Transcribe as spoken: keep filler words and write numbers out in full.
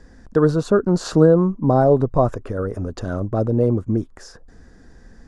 There was a certain slim, mild apothecary in the town by the name of Meeks.